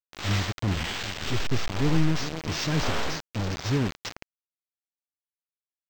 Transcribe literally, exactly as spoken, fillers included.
and determined, with this willingness, decisiveness, and resilience